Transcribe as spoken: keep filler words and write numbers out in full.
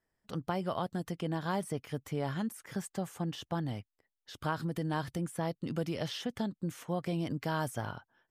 und beigeordnete Generalsekretär Hans-Christoph von Sponeck sprach mit den Nachdenkseiten über die erschütternden Vorgänge in Gaza,